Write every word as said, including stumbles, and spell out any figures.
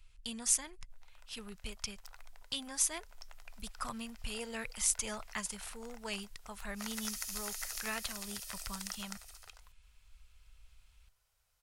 Innocent? He repeated. Innocent? Becoming paler still as the full weight of her meaning broke gradually upon him.